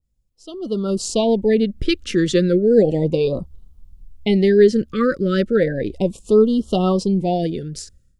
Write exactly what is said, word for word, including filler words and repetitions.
Some of the most celebrated pictures in the world are there, and there is an art library of thirty thousand volumes.